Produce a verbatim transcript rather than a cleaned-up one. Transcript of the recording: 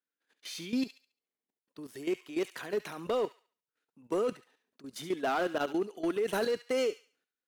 शी, तुझे केस खाणे थांबव. बघ, तुझी लाळ लागून ओले झालेत ते.